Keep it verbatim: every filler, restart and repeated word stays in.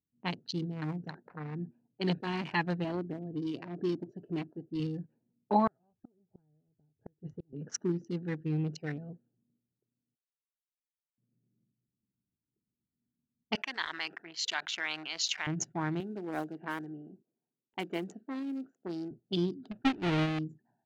at gmail dot com. And if I have availability, I'll be able to connect with you or also inquire about purchasing exclusive review materials. Economic restructuring is transforming the world economy. Identify and explain eight different ways